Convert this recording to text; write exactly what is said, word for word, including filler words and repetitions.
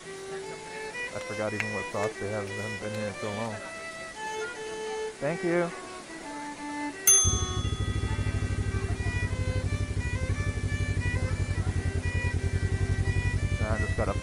I forgot even what thoughts they have. They haven't been here in so long. Thank you. I just got a